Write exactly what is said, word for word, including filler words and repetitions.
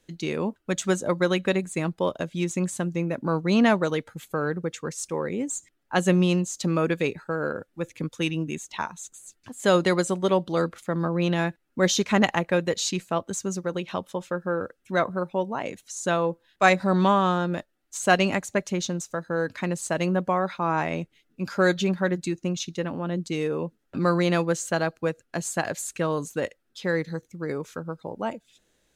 to do, which was a really good example of using something that Marina really preferred, which were stories, as a means to motivate her with completing these tasks. So there was a little blurb from Marina where she kind of echoed that she felt this was really helpful for her throughout her whole life. So by her mom setting expectations for her, kind of setting the bar high, encouraging her to do things she didn't want to do, Marina was set up with a set of skills that carried her through for her whole life.